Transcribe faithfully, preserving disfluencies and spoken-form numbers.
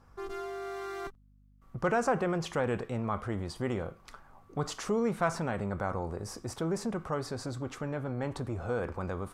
But as I demonstrated in my previous video, what's truly fascinating about all this is to listen to processes which were never meant to be heard when they were